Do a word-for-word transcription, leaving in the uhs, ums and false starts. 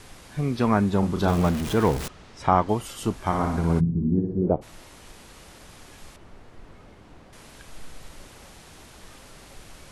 행정안전부 장관 주재로 사고 수습 방안 등을 문의했습니다.